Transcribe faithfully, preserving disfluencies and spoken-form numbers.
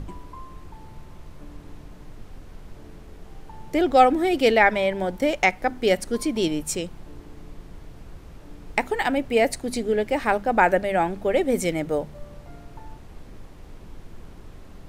তেল গরম হয়ে গেলে আমি এর মধ্যে এক কাপ পেঁয়াজ কুচি দিয়ে দিচ্ছি। এখন আমি পেঁয়াজ কুচিগুলোকে হালকা বাদামি রং করে ভেজে নেব।